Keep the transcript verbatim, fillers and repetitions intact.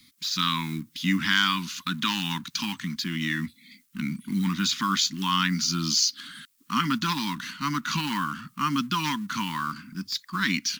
So you have a dog talking to you, and one of his first lines is, "I'm a dog, I'm a car, I'm a dog car." It's great.